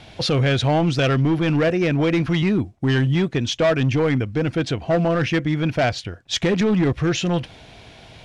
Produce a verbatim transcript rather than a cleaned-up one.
Also has homes that are move-in ready and waiting for you, where you can start enjoying the benefits of homeownership even faster. Schedule your personal